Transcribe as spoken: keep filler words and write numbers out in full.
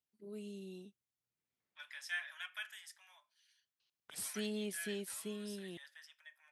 Uy, Porque, o sea, en una parte sí es como, y como el Sí, hijito del sí, dos, ahí sí. después sí pone como